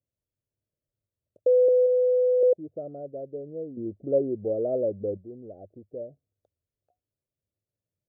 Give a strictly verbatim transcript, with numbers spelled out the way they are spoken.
Si ƒe amadede nye ʋi kple yibɔ la le gbe dom le ati te.